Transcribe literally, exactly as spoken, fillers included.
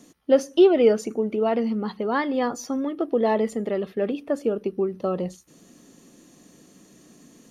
Los híbridos y cultivares de Masdevallia son muy populares entre los floristas y horticultores.